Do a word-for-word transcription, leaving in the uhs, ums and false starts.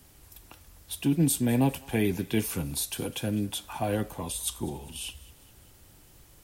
Students may not pay the difference to attend higher cost schools.